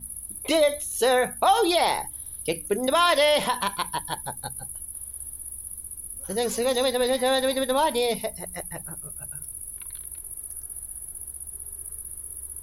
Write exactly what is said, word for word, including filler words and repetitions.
Did it, sir? Oh yeah! Kick in the body! the body!